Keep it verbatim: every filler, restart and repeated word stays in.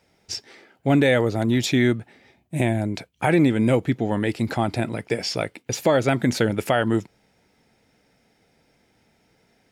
One day I was on YouTube and I didn't even know people were making content like this. Like, as far as I'm concerned, the FIRE movement